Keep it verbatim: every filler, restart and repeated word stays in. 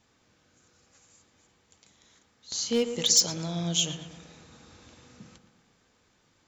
все персонажи